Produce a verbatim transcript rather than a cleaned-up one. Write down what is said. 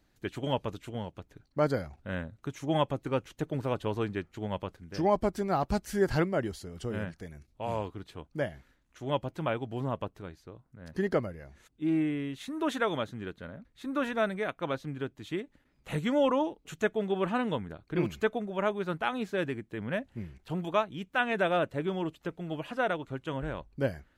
주공 아파트, 주공 아파트. 맞아요. 예. 네, 그 주공 아파트가 주택공사가 져서 이제 주공 아파트인데. 주공 아파트는 아파트의 다른 말이었어요. 저희 네. 때는. 아, 그렇죠. 네. 주공 아파트 말고 모든 아파트가 있어. 네. 그러니까 말이에요. 이 신도시라고 말씀드렸잖아요. 신도시라는 게 아까 말씀드렸듯이 대규모로 주택 공급을 하는 겁니다. 그리고 음. 주택 공급을 하기 위해서는 땅이 있어야 되기 때문에 음. 정부가 이 땅에다가 대규모로 주택 공급을 하자라고 결정을 해요. 네.